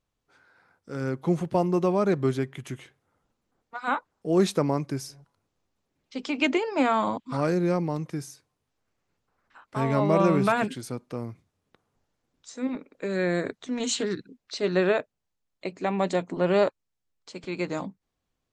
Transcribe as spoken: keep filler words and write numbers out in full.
Ee, Kung Fu Panda'da var ya böcek küçük. Aha. O işte mantis. Çekirge değil mi ya? Hayır ya, mantis. Allah Peygamber de Allah. böcek Ben Türkçesi hatta. tüm e, tüm yeşil şeyleri, eklem bacakları çekirge diyorum.